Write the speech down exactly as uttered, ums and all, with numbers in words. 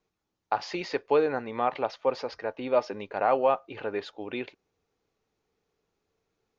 Así se pueden animar las fuerzas creativas en Nicaragua y redescubrir